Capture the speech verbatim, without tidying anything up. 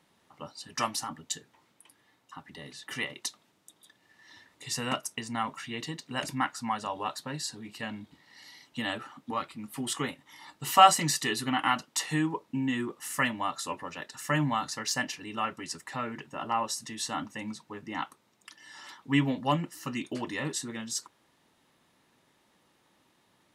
So drum sampler two. Happy days. Create. Okay, so that is now created. Let's maximize our workspace so we can, you know, work in full screen. The first thing to do is we're going to add two new frameworks to our project. Frameworks are essentially libraries of code that allow us to do certain things with the app. We want one for the audio, so we're going to just